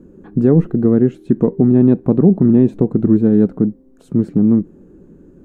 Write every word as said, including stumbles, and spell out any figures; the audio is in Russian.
девушка говорит, что типа у меня нет подруг, у меня есть только друзья. Я такой, в смысле, ну,